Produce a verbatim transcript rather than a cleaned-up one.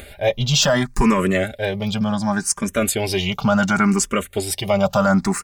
I dzisiaj ponownie będziemy rozmawiać z Konstancją Zezik, menedżerem do spraw pozyskiwania talentów